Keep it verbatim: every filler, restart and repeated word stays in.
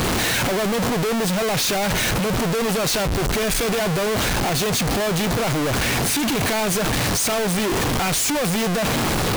Agora não podemos relaxar, não podemos achar porque é feriadão, a gente pode ir para a rua. Fique em casa, salve a sua vida